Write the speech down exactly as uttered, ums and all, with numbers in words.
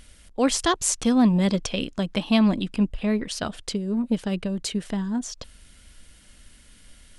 Or stop still and meditate, like the Hamlet you compare yourself to if I go too fast.